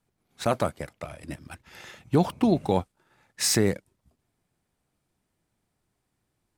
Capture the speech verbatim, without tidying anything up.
Sata kertaa enemmän. Johtuuko se